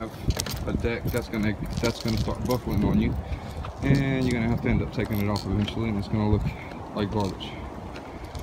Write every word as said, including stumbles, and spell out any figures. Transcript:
A deck that's gonna that's gonna start buckling on you, and you're gonna have to end up taking it off eventually, and it's gonna look like garbage.